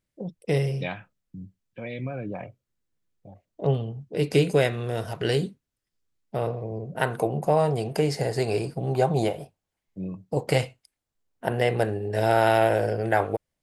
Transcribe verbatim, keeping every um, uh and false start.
Ok. Dạ. Ừ. Cho em á là vậy. Dạ. Ừ, ý kiến của em hợp lý. Ờ, anh cũng có những cái suy suy nghĩ cũng giống như vậy. Ừ. Ok, anh em mình uh, đồng